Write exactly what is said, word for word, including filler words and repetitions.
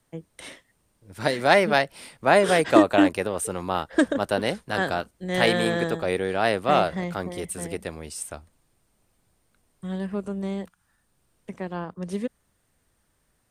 はい。バイバイバイ、バイバイかわからんけど、そのまあ、またね、なんあ、かねタイミングとかいろいろ合ええ。はいばはい関係はいはい。続けてもいいしさ。なるほどね。だから、まあ、自分